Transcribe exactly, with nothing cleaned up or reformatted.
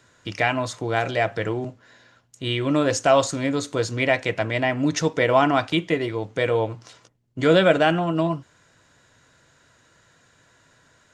mexicanos jugarle a Perú. Y uno de Estados Unidos, pues mira que también hay mucho peruano aquí, te digo, pero yo de verdad no, no,